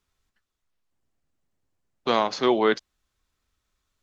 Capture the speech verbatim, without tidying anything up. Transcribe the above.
对啊，所以我也